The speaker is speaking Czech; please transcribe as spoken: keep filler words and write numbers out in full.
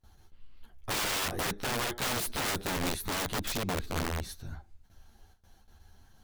A je to nějaká historie toho místa, nějaký příběh toho místa.